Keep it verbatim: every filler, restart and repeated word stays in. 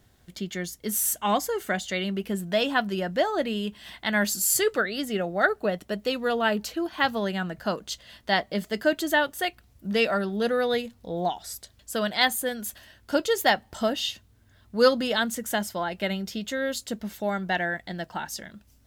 teachers is also frustrating because they have the ability and are super easy to work with, but they rely too heavily on the coach, that if the coach is out sick, they are literally lost. So in essence, coaches that push will be unsuccessful at getting teachers to perform better in the classroom.